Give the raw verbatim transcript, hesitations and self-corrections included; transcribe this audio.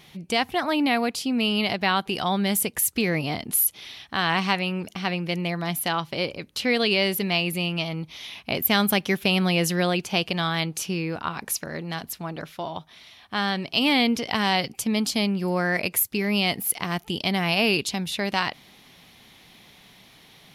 Definitely know what you mean about the Ole Miss experience. Uh, having having been there myself, it, it truly is amazing, and it sounds like your family has really taken on to Oxford, and that's wonderful. Um, and uh, to mention your experience at the N I H, I'm sure that